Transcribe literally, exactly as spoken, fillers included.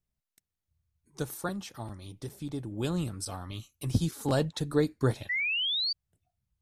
The French army defeated William's army and he fled to Great Britain.